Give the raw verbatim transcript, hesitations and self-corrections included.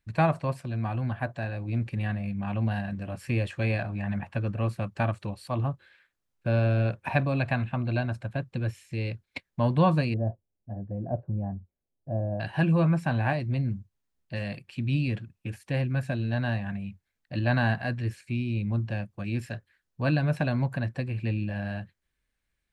بتعرف توصل المعلومة حتى لو يمكن يعني معلومة دراسية شوية أو يعني محتاجة دراسة بتعرف توصلها. فأحب أقول لك أنا الحمد لله أنا استفدت. بس موضوع زي ده آه، زي الأسهم يعني، آه، هل هو مثلا العائد منه آه، كبير يستاهل مثلا إن أنا يعني اللي أنا أدرس فيه مدة كويسة، ولا مثلا ممكن أتجه